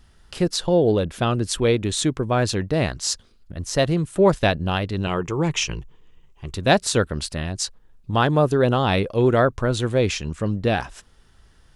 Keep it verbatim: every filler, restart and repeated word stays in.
Kit's hole had found its way to Supervisor Dance and set him forth that night in our direction, and to that circumstance my mother and I owed our preservation from death.